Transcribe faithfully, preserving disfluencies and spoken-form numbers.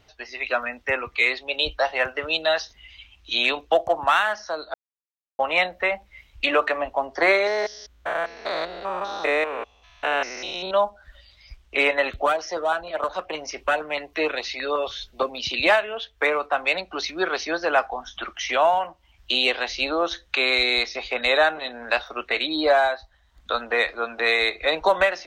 específicamente lo que es Minitas, Real de Minas y un poco más al, al poniente, y lo que me encontré es eh, en el cual se van y arroja principalmente residuos domiciliarios, pero también inclusive residuos de la construcción y residuos que se generan en las fruterías, donde donde en comercio